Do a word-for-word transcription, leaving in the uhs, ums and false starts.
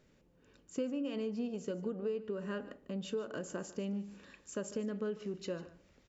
Saving energy is a good way to help ensure a sustain, sustainable future.